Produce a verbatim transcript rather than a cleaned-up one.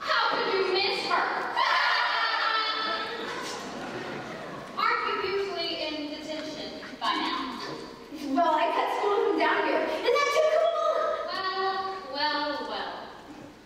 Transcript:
How could you miss her? Aren't you usually in detention by now? Well, I cut school from down here. Isn't that too cool? Well, well, well.